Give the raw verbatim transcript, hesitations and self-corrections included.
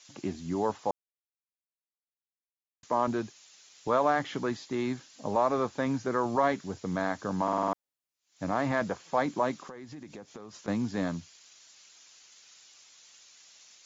is your fault. Responded, well, actually, Steve, a lot of the things that are right with the Mac are mine, and I had to fight like crazy to get those things in.